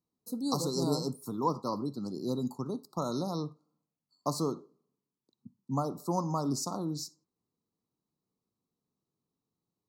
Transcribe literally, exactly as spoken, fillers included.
förbjudet. Alltså är det, förlåt att jag avbryter, men är det en korrekt parallell? Alltså My, från Miley Cyrus